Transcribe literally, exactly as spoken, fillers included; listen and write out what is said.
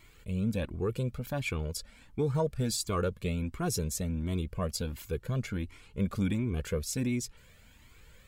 aimed at working professionals will help his startup gain presence in many parts of the country, including metro cities.